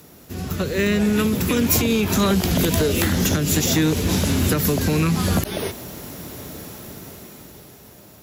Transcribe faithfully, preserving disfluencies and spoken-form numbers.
In number twenty, can't get the chance to shoot. Is that for a corner?